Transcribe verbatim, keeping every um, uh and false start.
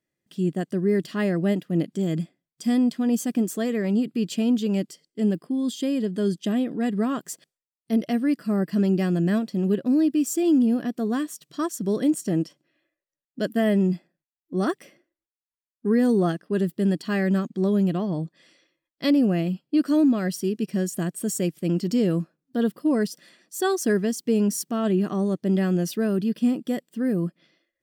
Lucky that the rear tire went when it did. Ten, twenty seconds later and you'd be changing it in the cool shade of those giant red rocks, and every car coming down the mountain would only be seeing you at the last possible instant. But then, luck? Real luck would have been the tire not blowing at all. Anyway, you call Marcy because that's the safe thing to do. But of course, cell service being spotty all up and down this road, you can't get through.